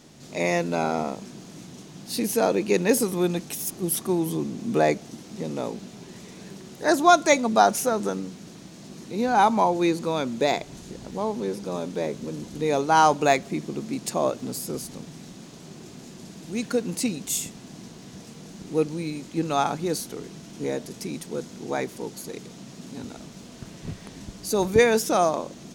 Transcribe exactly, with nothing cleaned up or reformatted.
And uh, she started getting, this is when the schools were black, you know. That's one thing about Southern, you know, I'm always going back. I'm always going back when they allow black people to be taught in the system. We couldn't teach what we, you know, our history. We had to teach what the white folks said, you know. So Versal